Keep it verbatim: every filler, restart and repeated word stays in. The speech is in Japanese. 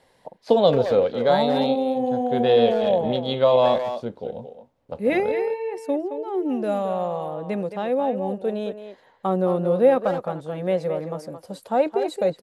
そうなんですよ。意外に逆で、右側通行だったえので。えそうなんだ。でも台湾は本当に、あの、のどやかな感じのイメージがありますよね。私、台北しか行っ